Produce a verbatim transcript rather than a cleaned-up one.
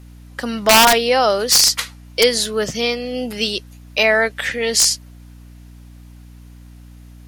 Cambayos is within the Aracruz